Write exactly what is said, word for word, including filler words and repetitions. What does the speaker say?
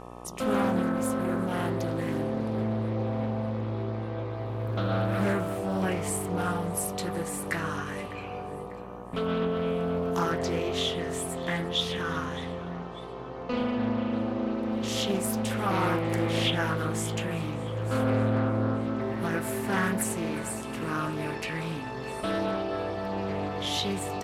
strumming her mandolin. Her voice mounts to the sky, audacious and shy. She's trod the shallow streams where fancies drown your dreams. She's